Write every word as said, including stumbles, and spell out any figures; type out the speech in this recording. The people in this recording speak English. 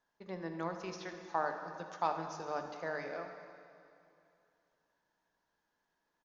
in the northeastern part of the province of Ontario.